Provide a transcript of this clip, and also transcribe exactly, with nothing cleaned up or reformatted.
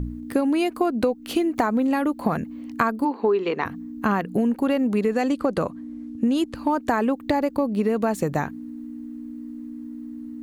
ᱠᱟᱹᱢᱤᱭᱟᱹ ᱠᱚ ᱫᱚᱠᱠᱷᱤᱱ ᱛᱟᱢᱤᱞᱱᱟᱲᱩ ᱠᱷᱚᱱ ᱟᱹᱜᱩ ᱦᱩᱭ ᱞᱮᱱᱟ ᱟᱨ ᱩᱱᱠᱩᱨᱮᱱ ᱵᱤᱨᱟᱹᱫᱟᱹᱞᱤ ᱠᱚᱫᱚ ᱱᱤᱛ ᱦᱚᱸ ᱛᱟᱞᱩᱠᱴᱟ ᱨᱮᱠᱚ ᱜᱤᱨᱟᱹᱵᱟᱥ ᱮᱫᱟ ᱾